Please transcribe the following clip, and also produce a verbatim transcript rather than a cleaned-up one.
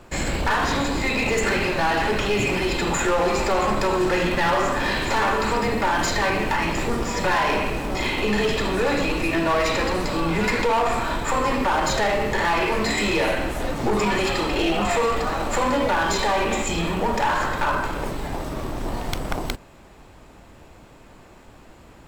Anschlusszüge des Regionalverkehrs in Richtung Floridsdorf und darüber hinaus fahren von den Bahnsteigen eins und zwei. In Richtung Mödling, Wiener Neustadt und Wien-Hückeldorf von den Bahnsteigen drei und vier und in Richtung Ebenfurt von den Bahnsteigen sieben und acht ab.